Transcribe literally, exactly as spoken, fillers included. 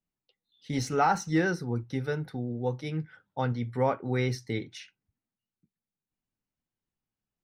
His last years were given to working on the Broadway stage.